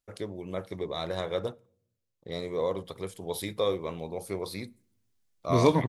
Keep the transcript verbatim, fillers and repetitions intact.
مركب، والمركب بيبقى عليها غدا، يعني بيبقى برضه تكلفته بسيطة، يبقى الموضوع فيه بسيط. اه. بالظبط.